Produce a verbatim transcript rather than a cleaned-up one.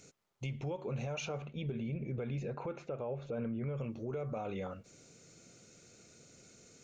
Die Burg und Herrschaft Ibelin überließ er kurz darauf seinem jüngeren Bruder Balian.